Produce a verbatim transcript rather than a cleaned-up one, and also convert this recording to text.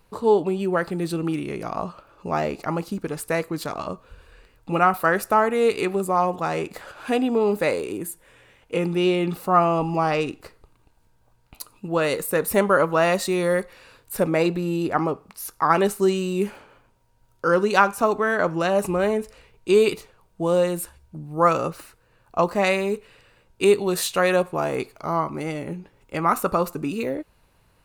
Cool when you work in digital media, y'all. Like, I'm gonna keep it a stack with y'all. When I first started, it was all like honeymoon phase. And then from like, what, September of last year to maybe, I'm a, honestly, early October of last month, it was rough, okay? It was straight up like, oh man, am I supposed to be here?